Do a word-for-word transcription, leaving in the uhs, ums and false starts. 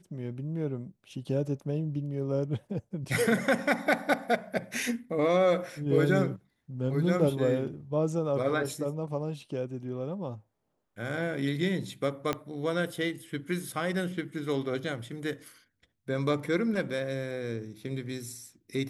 etmiyor. Bilmiyorum. Şikayet etmeyi mi bilmiyorlar. Oo, Yani hocam hocam memnunlar şey baya. Bazen valla siz arkadaşlarına falan şikayet ediyorlar ama. ha, ilginç. Bak bak bu bana şey sürpriz sahiden sürpriz oldu hocam. Şimdi ben bakıyorum da be, şimdi biz eğitim